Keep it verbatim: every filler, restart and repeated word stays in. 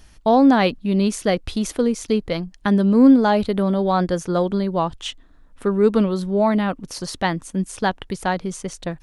All night Eunice lay peacefully sleeping, and the moon lighted Onawanda's lonely watch, for Reuben was worn out with suspense and slept beside his sister,